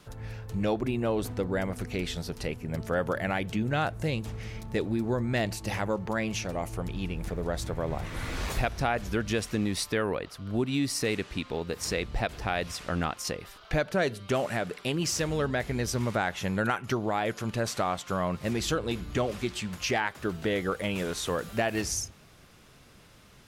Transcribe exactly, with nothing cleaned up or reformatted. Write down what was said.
Nobody knows the ramifications of taking them forever, and I do not think that we were meant to have our brain shut off from eating for the rest of our life. Peptides, they're just the new steroids. What do you say to people that say peptides are not safe? Peptides don't have any similar mechanism of action. They're not derived from testosterone, and they certainly don't get you jacked or big or any of the sort. That is